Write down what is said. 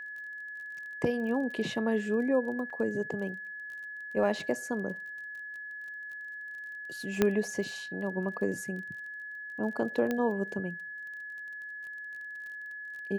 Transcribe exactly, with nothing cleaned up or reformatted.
Tem um que chama Júlio alguma coisa também. Eu acho que é samba. Júlio Seixinho, alguma coisa assim. É um cantor novo também. E